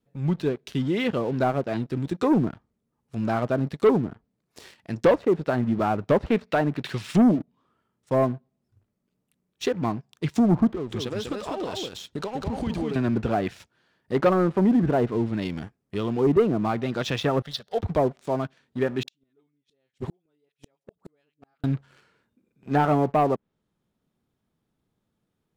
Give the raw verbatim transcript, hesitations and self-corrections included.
moeten creëren om daar uiteindelijk te moeten komen. Of om daar uiteindelijk te komen. En dat geeft uiteindelijk die waarde. Dat geeft uiteindelijk het gevoel van... Shit man, ik voel me goed over. Dat is met alles. alles. Je kan opgegroeid worden in een bedrijf. Je kan een familiebedrijf overnemen. Hele mooie dingen. Maar ik denk als jij zelf iets hebt opgebouwd van... Een, je bent misschien begonnen. Je hebt zelf opgewerkt naar een, naar een bepaalde...